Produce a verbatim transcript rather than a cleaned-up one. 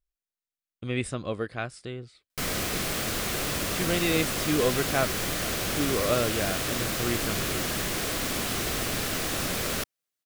Maybe some overcast days. Two rainy days, two overcast, two, uh, yeah, and then three sunny days.